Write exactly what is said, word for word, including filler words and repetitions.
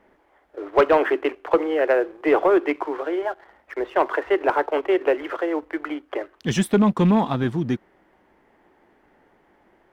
Voyant que j'étais le premier à la redécouvrir, je me suis empressé de la raconter et de la livrer au public. Et justement, comment avez-vous découvert